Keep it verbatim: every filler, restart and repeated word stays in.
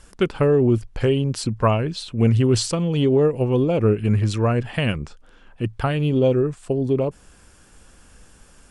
looked at her with pained surprise when he was suddenly aware of a letter in his right hand, a tiny letter folded up.